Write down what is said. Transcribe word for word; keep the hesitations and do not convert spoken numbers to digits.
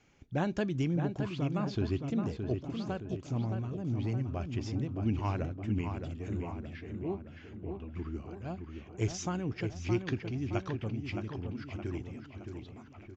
Ben tabii demin ben bu kurslardan söz ettim de o kurslar ilk zamanlarda müzenin bahçesinde, bugün hala tüm eğitimleri olan bir şey bu. Orada duruyor hala. Efsane uçak C kırk yedi Dakota'nın içinde kurulmuş atölyede yapılıyor o zaman.